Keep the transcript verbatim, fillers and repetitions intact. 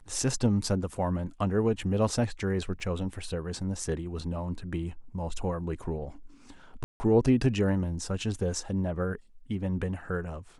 The system, said the foreman, under which Middlesex juries were chosen for service in the city was known to be most horribly cruel. But cruelty to jurymen such as this had never even been heard of.